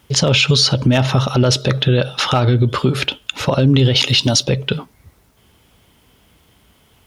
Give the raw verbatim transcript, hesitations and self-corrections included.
Der Rechtsausschuss hat mehrfach alle Aspekte der Frage geprüft, vor allem die rechtlichen Aspekte.